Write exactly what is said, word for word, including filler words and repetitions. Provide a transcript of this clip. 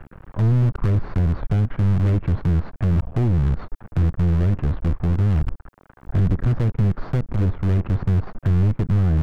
Only Christ's satisfaction, righteousness, and holiness make me righteous before God. And because I can accept this righteousness and make it mine,